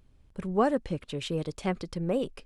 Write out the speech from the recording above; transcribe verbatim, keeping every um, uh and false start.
But what a picture she had attempted to make!